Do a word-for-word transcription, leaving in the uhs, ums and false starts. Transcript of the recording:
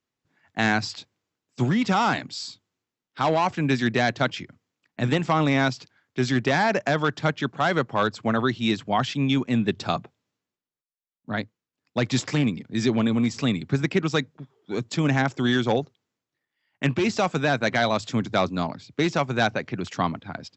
asked three times, how often does your dad touch you? And then finally asked, does your dad ever touch your private parts whenever he is washing you in the tub? Right? Like just cleaning you. Is it when, when he's cleaning you? Because the kid was like two and a half, three years old. And based off of that, that guy lost two hundred thousand dollars. Based off of that, that kid was traumatized.